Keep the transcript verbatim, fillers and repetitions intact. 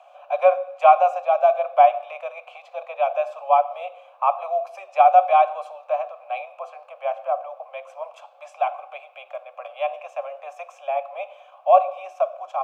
अगर ज़्यादा से ज़्यादा अगर बैंक लेकर के खींच करके जाता है, शुरुआत में आप लोगों से ज़्यादा ब्याज वसूलता है, तो नाइन परसेंट के ब्याज पे आप लोगों को मैक्सिमम छब्बीस लाख रुपए ही पे करने पड़ेंगे, यानी कि छिहत्तर लाख में। और ये सब कुछ